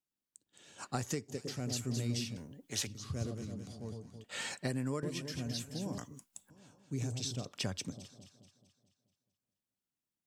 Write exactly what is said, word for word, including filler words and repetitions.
I think that transformation is incredibly important. And in order to transform, we have to stop judgment.